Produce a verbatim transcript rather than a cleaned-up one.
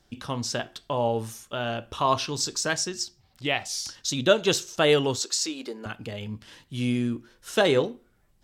concept of uh, partial successes. Yes. So you don't just fail or succeed in that game. You fail,